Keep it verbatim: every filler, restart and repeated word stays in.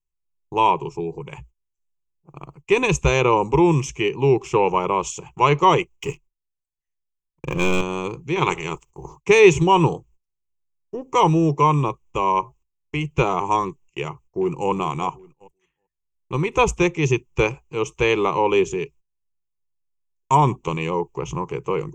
laatusuhde. Kenestä ero on Brunski, Luke Shaw vai Rasse? Vai kaikki? Öö, vieläkin jatkuu. Case Manu. Kuka muu kannattaa pitää hankkia kuin Onana? No mitäs tekisitte, jos teillä olisi Antoni joukkueessa? No okei, toi on